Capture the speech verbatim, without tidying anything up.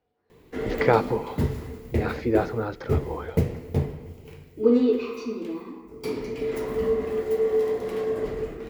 Il capo mi ha affidato un altro lavoro. 문이 닫힙니다.